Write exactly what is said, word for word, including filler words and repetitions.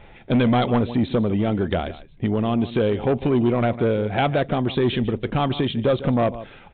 and they might want to see some of the younger guys. He went on to say, hopefully we don't have to have that conversation, but if the conversation does come up,